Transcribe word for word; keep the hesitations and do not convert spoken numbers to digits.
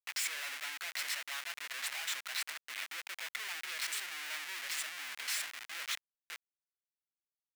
Siellä oli vain kaksisataa vakituista asukasta, ja koko kylän tiesi suunnilleen viidessä minuutissa.